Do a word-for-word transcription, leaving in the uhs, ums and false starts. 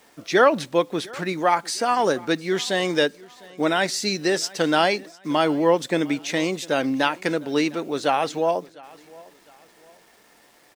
Gerald's book was pretty rock solid, but you're saying that when I see this tonight, my world's going to be changed. I'm not going to believe it was Oswald.